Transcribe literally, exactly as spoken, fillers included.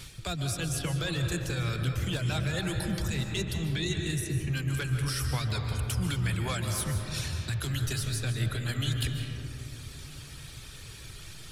Pas de Celles-sur-Belle était euh, depuis à l'arrêt, le couperet est tombé et c'est une nouvelle douche froide pour tout le Mélois à l'issue d'un comité social et économique